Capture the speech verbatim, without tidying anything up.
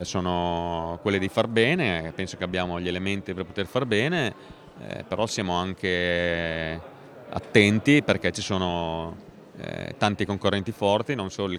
sono quelle di far bene, penso che abbiamo gli elementi per poter far bene, eh, però siamo anche attenti perché ci sono eh, tanti concorrenti forti, non solo